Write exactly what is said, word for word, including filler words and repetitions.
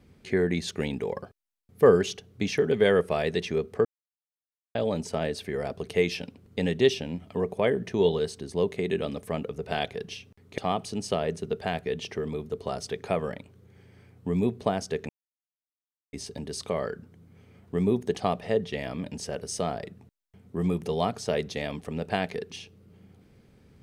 Security screen door. First, be sure to verify that you have purchased the file and size for your application. In addition, a required tool list is located on the front of the package. Tops and sides of the package to remove the plastic covering. Remove plastic and discard. Remove the top head jamb and set aside. Remove the lock side jamb from the package.